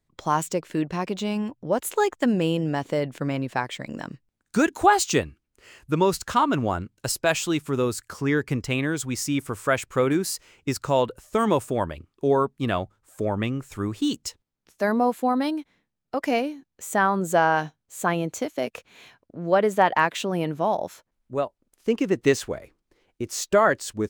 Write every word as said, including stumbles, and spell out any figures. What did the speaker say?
plastic food packaging, what's like the main method for manufacturing them? Good question. The most common one, especially for those clear containers we see for fresh produce, is called thermoforming, or, you know, forming through heat. Thermoforming? Okay, sounds uh, scientific. What does that actually involve? Well, think of it this way. It starts with